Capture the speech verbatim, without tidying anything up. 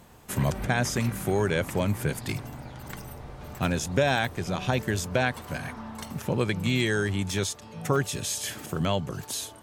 from a passing Ford F one fifty. On his back is a hiker's backpack, full of the gear he just purchased from Albert's.